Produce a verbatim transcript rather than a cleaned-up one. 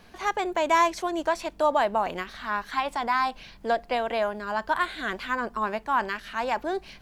ถ้าเป็นไปได้ช่วงนี้ก็เช็ดตัวบ่อยๆนะคะไข้จะได้ลดเร็วๆเนาะแล้วก็อาหารทานอ่อนๆไว้ก่อนนะคะอย่าเพิ่ง